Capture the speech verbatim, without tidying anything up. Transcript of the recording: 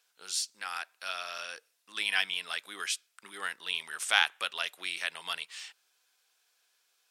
It was not uh, lean. I mean, like we were we weren't lean. We were fat, but like we had no money.